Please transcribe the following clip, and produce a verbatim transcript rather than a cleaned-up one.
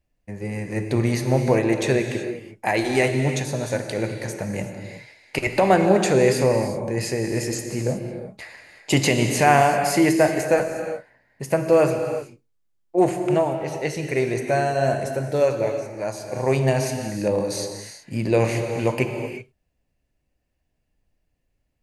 de, de turismo por el hecho de que ahí hay muchas zonas arqueológicas también, que toman mucho de eso, de ese, de ese estilo. Chichen Itza, sí, está, está, están todas. Uf, no, es, es increíble. Está, están todas las, las ruinas y los y los lo que